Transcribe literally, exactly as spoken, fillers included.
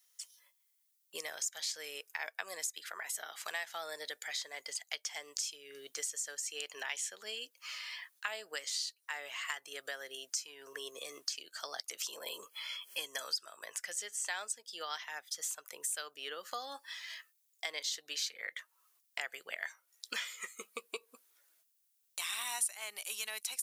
you know, especially, I, I'm going to speak for myself. When I fall into depression, I, dis- I tend to disassociate and isolate. I wish I had the ability to lean into collective healing in those moments, because it sounds like you all have just something so beautiful, and it should be shared everywhere. Yes, and you know, it takes